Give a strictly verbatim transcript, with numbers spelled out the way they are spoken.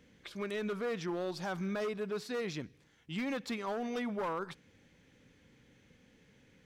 when individuals have made a decision. Unity only works